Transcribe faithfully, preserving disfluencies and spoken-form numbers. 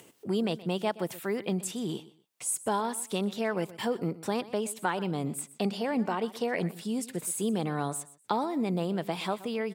We make makeup with fruit and tea, spa skincare with potent plant-based vitamins, and hair and body care infused with sea minerals, all in the name of a healthier,